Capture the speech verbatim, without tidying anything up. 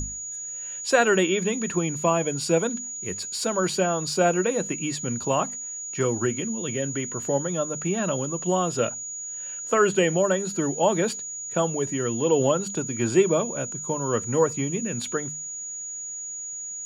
Saturday evening between five and seven, it's Summer Sound Saturday at the Eastman Clock. Joe Regan will again be performing on the piano in the plaza. Thursday mornings through August, come with your little ones to the gazebo at the corner of North Union and Springfield.